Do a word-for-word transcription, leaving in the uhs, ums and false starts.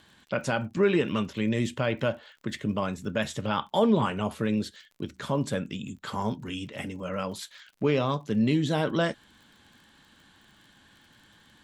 That's our brilliant monthly newspaper, which combines the best of our online offerings with content that you can't read anywhere else. We are the news outlet